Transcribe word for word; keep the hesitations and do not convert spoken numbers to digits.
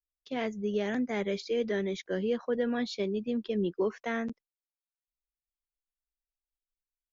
که از دیگران در رشته دانشگاهی خودمان شنیدیم که میگفتند